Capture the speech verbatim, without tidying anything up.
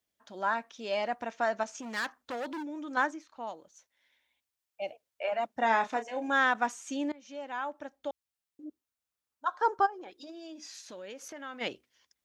lá que era pra fa vacinar todo mundo nas escolas. Era era pra fazer uma vacina geral pra to uma campanha, isso, esse nome aí.